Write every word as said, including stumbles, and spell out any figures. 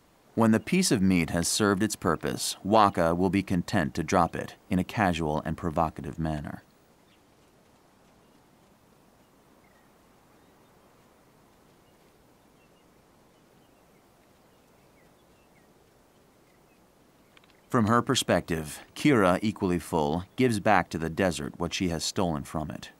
When the piece of meat has served its purpose, Waka will be content to drop it in a casual and provocative manner. From her perspective, Kira, equally full, gives back to the desert what she has stolen from it.